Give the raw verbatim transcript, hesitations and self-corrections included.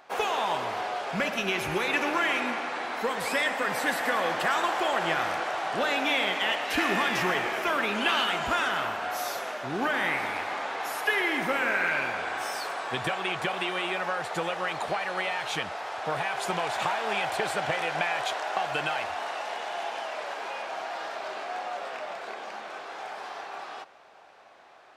Fong, making his way to the ring from San Francisco, California, weighing in at two hundred thirty-nine pounds, Ray Stevens. The W W E Universe delivering quite a reaction. Perhaps the most highly anticipated match of the night.